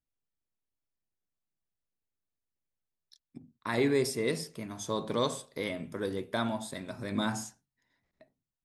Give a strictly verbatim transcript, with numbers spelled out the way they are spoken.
Hay veces que nosotros eh, proyectamos en los demás